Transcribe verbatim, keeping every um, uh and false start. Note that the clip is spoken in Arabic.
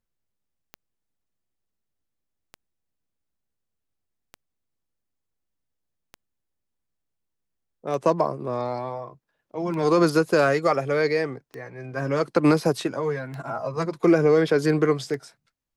اه طبعا. آه اول موضوع بالذات هيجوا على الاهلاويه جامد، يعني الاهلاويه اكتر ناس هتشيل قوي، يعني اعتقد كل الاهلاويه مش عايزين بيراميدز تكسب.